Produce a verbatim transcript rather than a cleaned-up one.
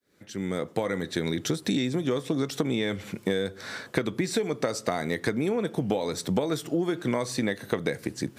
Poremećajem ličnosti je između ostalog zato što mi je, kad opisujemo ta stanja, kad mi imamo neku bolest, bolest uvek nosi nekakav deficit.